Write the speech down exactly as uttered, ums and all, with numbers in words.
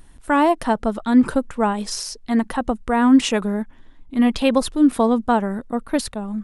Fry a cup of uncooked rice and a cup of brown sugar in a tablespoonful of butter or Crisco.